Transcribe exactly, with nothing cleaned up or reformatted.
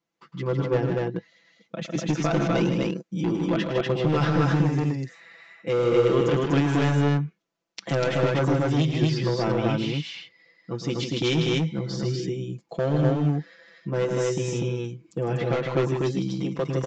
de madrugada. Acho que isso me faz bem, e eu acho que eu vou continuar fazendo isso. É, outra coisa, eu acho que eu vou fazer vídeos novamente, não sei de que, não sei como, mas assim, eu acho que é uma coisa que tem potencial